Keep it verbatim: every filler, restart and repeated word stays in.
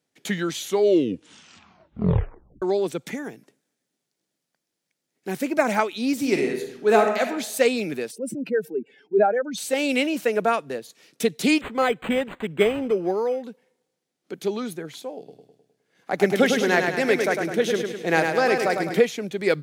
to your soul. A role as a parent. And I think about how easy it is, without ever saying this, listen carefully, without ever saying anything about this, to teach my kids to gain the world, but to lose their soul. I can, I can push, push them in academics, I can push them in athletics, I can push them to be a